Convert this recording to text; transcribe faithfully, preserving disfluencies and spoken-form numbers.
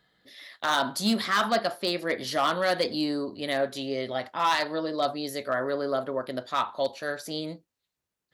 Um, do you have like a favorite genre that you, you know, do you like, "Ah, I really love music," or "I really love to work in the pop culture scene?"